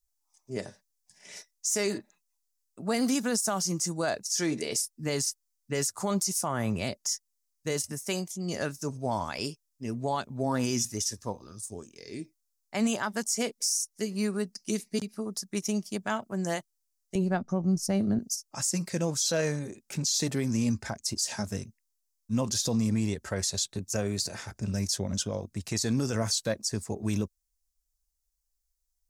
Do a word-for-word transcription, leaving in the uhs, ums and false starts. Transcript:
Yeah. So when people are starting to work through this, there's there's quantifying it. There's the thinking of the why. You know, why why is this a problem for you? Any other tips that you would give people to be thinking about when they're thinking about problem statements? I think, and also considering the impact it's having, not just on the immediate process, but those that happen later on as well. Because another aspect of what we look